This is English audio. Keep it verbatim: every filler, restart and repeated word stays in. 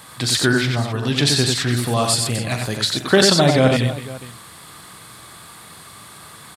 discursion on religious history, philosophy, and ethics that Chris and I got in.